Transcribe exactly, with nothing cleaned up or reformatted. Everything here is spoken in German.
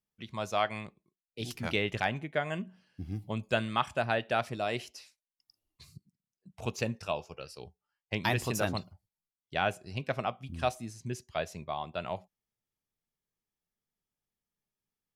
würde ich mal sagen, echtem Geld reingegangen. Mhm. Und dann macht er halt da vielleicht Prozent drauf oder so. Hängt ein, ein bisschen Prozent. davon Ja, es hängt davon ab, wie krass mhm. dieses Misspricing war und dann auch